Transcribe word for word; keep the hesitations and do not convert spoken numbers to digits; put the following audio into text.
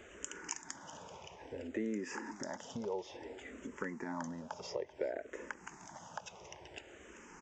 And these back heels you bring down, leave just like that.